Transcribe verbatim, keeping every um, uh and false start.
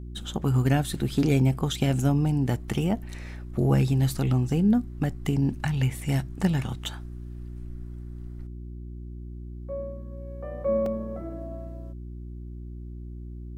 από ηχογράφηση του χίλια εννιακόσια εβδομήντα τρία που έγινε στο Λονδίνο με την Αλήθεια Ντελαρότσα.